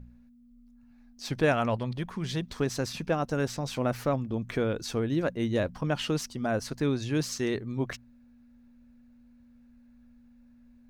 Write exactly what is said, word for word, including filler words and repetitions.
Super, alors donc du coup j'ai trouvé ça super intéressant sur la forme, donc euh, sur le livre, et il y a la première chose qui m'a sauté aux yeux, c'est mots-clés.